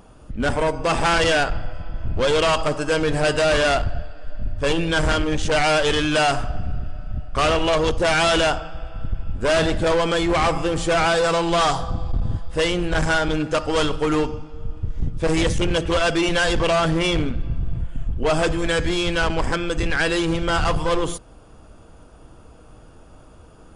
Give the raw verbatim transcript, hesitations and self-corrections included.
نحر الضحايا وإراقة دم الهدايا فإنها من شعائر الله. قال الله تعالى: ذلك ومن يعظم شعائر الله فإنها من تقوى القلوب. فهي سنة أبينا إبراهيم وهدي نبينا محمد عليهما أفضل الصلاة